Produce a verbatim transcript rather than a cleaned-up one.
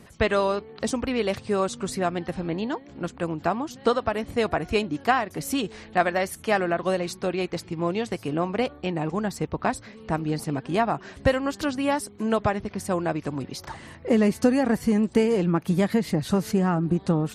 Pero ¿es un privilegio exclusivamente femenino? Nos preguntamos. Todo parece o parecía indicar que sí. La verdad es que a lo largo de la historia hay testimonios de que el hombre en algunas épocas también se maquillaba. Pero en nuestros días no parece que sea un hábito muy visto. En la historia reciente el maquillaje se asocia a ámbitos